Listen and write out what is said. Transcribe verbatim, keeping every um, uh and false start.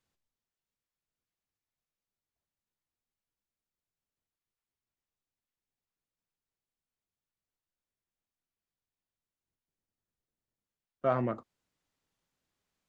فاهمك.